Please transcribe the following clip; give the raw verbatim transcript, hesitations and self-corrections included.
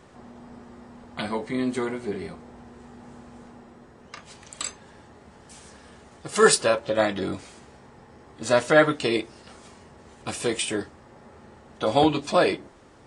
I hope you enjoyed the video. The first step that I do is I fabricate a fixture to hold the plate